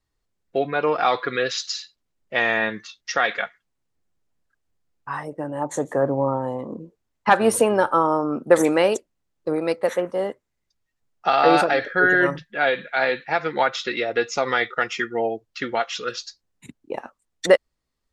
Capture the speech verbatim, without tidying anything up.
Fullmetal Alchemist, and Trigun. Trigun, that's a good one. Have you seen the um the remake? The remake that they did? Uh, I've heard. I I haven't watched it yet. It's on my Crunchyroll to watch list. Yeah.